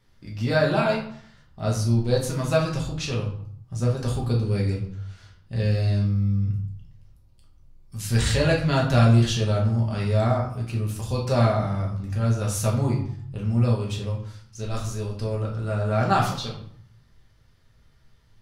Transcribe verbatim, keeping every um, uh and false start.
הגיע אליי, אז הוא בעצם עזב את החוג שלו, עזב את החוג כדורגל. וחלק מהתהליך שלנו היה, כאילו לפחות ה, נקרא לזה הסמוי אל מול ההורים שלו, זה להחזיר אותו לענף עכשיו.